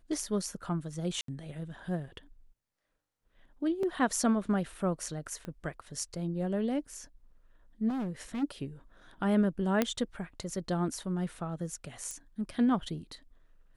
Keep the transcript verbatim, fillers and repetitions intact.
This was the conversation they overheard. "Will you have some of my frog's legs for breakfast, Dame Yellowlegs?" "No, thank you. I am obliged to practice a dance for my father's guests, and cannot eat."